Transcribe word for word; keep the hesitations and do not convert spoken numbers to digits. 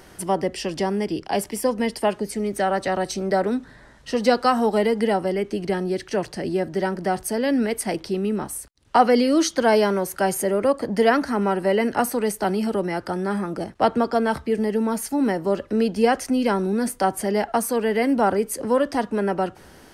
Զվադեպ շրջանների, այսպիսով մեր թվարկությունից առաջ առաջին դարում շրջակա հողերը գրավել է Տիգրան երկրորդը և դրանք դարձել են մեծ հայքի մի մաս։ Ավելի ուշ Տրայանոս կայսերօրոք դրանք համարվել են Ասորեստանի հռոմեական նահանգը։ Պատմական աղբյուրներում ասվում է, որ Միդիաթն իր անունը ստացել է ասորերեն բառից, որը թարգմանաբար